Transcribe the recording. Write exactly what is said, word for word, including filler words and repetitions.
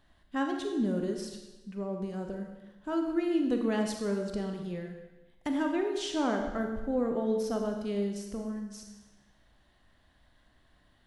"Haven't you noticed," drawled the other, "how green the grass grows down here, and how very sharp are poor old Sabatier's thorns?"